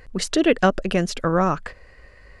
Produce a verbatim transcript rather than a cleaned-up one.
We stood it up against a rock.